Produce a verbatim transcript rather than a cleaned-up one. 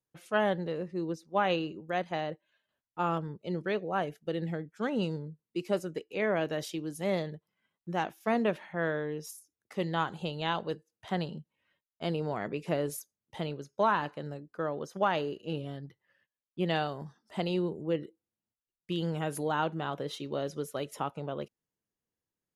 friend who was white, redhead, um, in real life, but in her dream, because of the era that she was in, that friend of hers could not hang out with Penny anymore because Penny was black and the girl was white. And, you know, Penny would, being as loudmouth as she was, was like talking about like